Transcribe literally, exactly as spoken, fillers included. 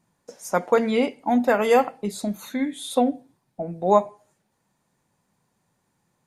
Sa poignée antérieure et son fût sont en bois.